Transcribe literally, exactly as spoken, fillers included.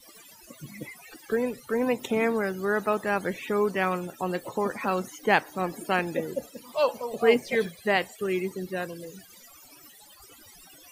Bring, bring the cameras. We're about to have a showdown on the courthouse steps on Sunday. Oh, oh, Place oh. your bets, ladies and gentlemen.